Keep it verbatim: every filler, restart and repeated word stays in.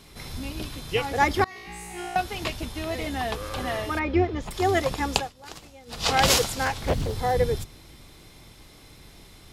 Maybe you could yep. try, but I try something that could do it in a, in a... When I do it in the skillet, it comes up lumpy and part of it's not cooked and part of it's...